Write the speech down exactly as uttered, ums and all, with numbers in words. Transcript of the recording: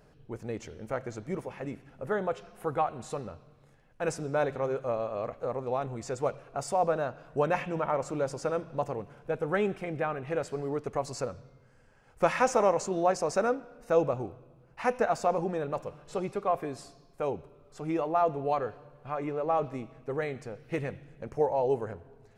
with nature. In fact, there's a beautiful hadith, a very much forgotten sunnah. Anas ibn Malik radiallahu anhu, he says what? أَصَابَنَا وَنَحْنُ مَعَ رَسُولِ اللَّهِ صَلَّى اللَّهُ عَلَيْهِ وَسَلَّمَ مَطَرٌ. That the rain came down and hit us when we were with the Prophet صلى الله عليه وسلم. فَحَسَرَ رَسُولُ اللَّهِ صلى الله عليه وسلم ثَوْبَهُ حَتَّى أَصَابَهُ مِنَ الْمَطَرِ. So he took off his thawb. So he allowed the water, he allowed the, the rain to hit him and pour all over him.